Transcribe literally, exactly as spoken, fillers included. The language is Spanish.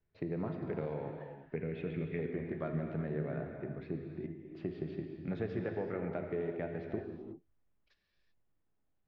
sí, demás, pero, pero eso es lo que principalmente me lleva tiempo. Sí, sí, sí, sí, sí. No sé si te puedo preguntar qué, qué haces tú.